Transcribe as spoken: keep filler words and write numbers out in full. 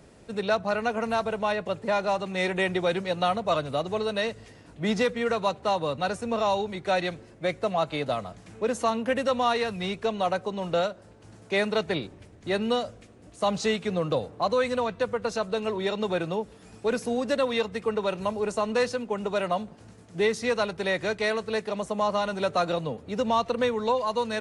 ഭരണഘടനാപരമായ പ്രത്യാഘാതം നേരിടേണ്ടി വരും എന്നാണ് പറഞ്ഞത്. അതുപോലെ തന്നെ ബി ജെ പിയുടെ വക്താവ് നരസിംഹറാവുവും ഇക്കാര്യം വ്യക്തമാക്കിയതാണ്. ഒരു സംഘടിതമായ നീക്കം നടക്കുന്നുണ്ട് കേന്ദ്രത്തിൽ എന്ന് സംശയിക്കുന്നുണ്ടോ, അതോ ഇങ്ങനെ ഒറ്റപ്പെട്ട ശബ്ദങ്ങൾ ഉയർന്നു വരുന്നു? ഒരു സൂചന ഉയർത്തിക്കൊണ്ടുവരണം, ഒരു സന്ദേശം കൊണ്ടുവരണം ദേശീയ തലത്തിലേക്ക്. കേരളത്തിലെ ക്രമസമാധാന നില തകർന്നു, ഇത് മാത്രമേ ഉള്ളൂ, അതോ